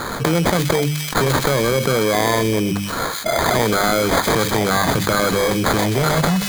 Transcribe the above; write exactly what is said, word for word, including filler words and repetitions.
doing something just a little bit wrong, and I don't know, I was tripping off about it, and saying, yeah, I don't